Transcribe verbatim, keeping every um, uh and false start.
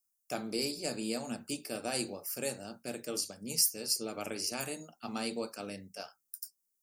També hi havia una pica d'aigua freda perquè els banyistes la barrejaren amb aigua calenta.